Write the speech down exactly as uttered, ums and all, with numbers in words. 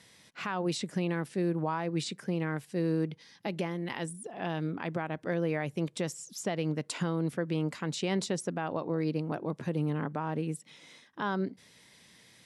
how we should clean our food, why we should clean our food. Again, as um, I brought up earlier, I think just setting the tone for being conscientious about what we're eating, what we're putting in our bodies. Um,